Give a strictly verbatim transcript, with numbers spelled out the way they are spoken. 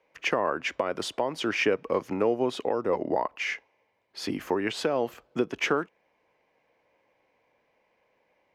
charge by the sponsorship of Novus Ordo watch. See for yourself that the church